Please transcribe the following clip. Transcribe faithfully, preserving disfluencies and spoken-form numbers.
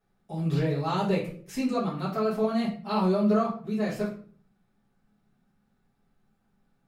Ondřej Ládek. Xindla mám na telefóne. Ahoj Ondro, vítaj srdečne.